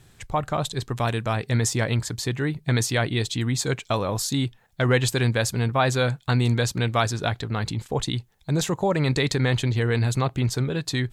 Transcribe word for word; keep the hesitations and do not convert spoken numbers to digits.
This podcast is provided by M S C I Incorporated subsidiary, M S C I E S G Research, L L C, a registered investment advisor, and the Investment Advisors Act of nineteen forty, and this recording and data mentioned herein has not been submitted to